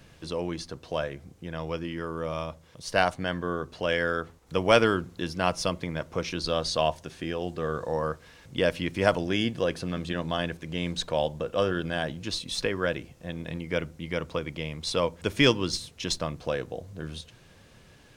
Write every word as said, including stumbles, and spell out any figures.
is always to play. You know, whether you're a staff member or player, the weather is not something that pushes us off the field or, or yeah, if you if you have a lead, like sometimes you don't mind if the game's called, but other than that, you just you stay ready and, and you got to you got to play the game. So the field was just unplayable. There's